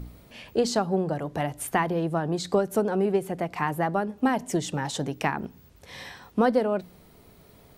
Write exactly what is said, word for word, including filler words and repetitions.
És a Hungaroperett sztárjaival Miskolcon a Művészetek Házában március másodikán. Magyarország